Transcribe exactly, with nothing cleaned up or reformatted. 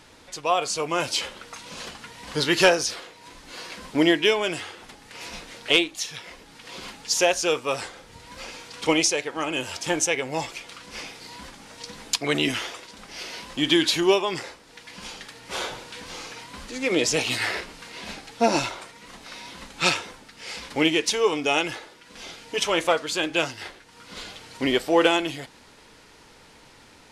about it so much is because when you're doing eight sets of a twenty second run and a ten second walk, when you you do two of them, just give me a second. When you get two of them done, you're twenty-five percent done. When you get four done, you're